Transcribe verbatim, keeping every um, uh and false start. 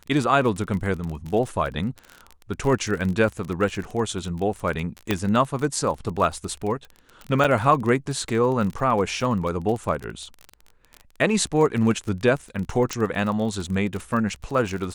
It is idle to compare them with bullfighting. The torture and death of the wretched horses in bullfighting is enough of itself to blast the sport, no matter how great the skill and prowess shown by the bullfighters. Any sport in which the death and torture of animals is made to furnish pleasure to the